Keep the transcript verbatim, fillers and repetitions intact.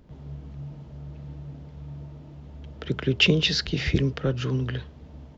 приключенческий фильм про джунгли